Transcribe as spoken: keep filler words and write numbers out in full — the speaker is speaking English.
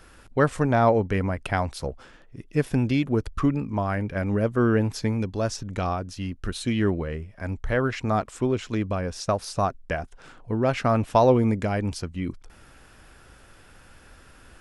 Wherefore now obey my counsel. If indeed with prudent mind and reverencing the blessed gods ye pursue your way, and perish not foolishly by a self-sought death, or rush on following the guidance of youth.